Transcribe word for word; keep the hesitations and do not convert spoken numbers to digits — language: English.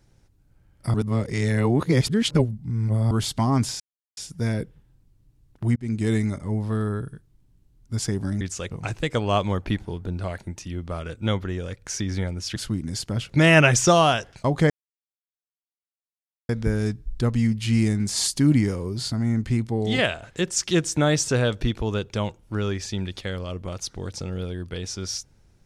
Uh, yeah, okay, there's no uh, response that we've been getting over the savoring. It's like, I think a lot more people have been talking to you about it. Nobody like sees me on the street. Sweetness special. Man, I saw it. Okay. The W G N studios. I mean, people. Yeah, it's it's nice to have people that don't really seem to care a lot about sports on a regular basis